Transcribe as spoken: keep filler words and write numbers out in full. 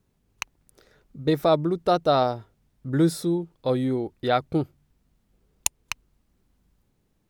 Befa blutata blusu oyu yaku.